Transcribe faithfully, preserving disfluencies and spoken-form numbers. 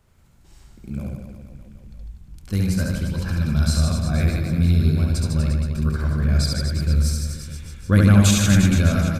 you know, things that people tend to mess up, I immediately went to like the recovery aspect, because right now it's trendy to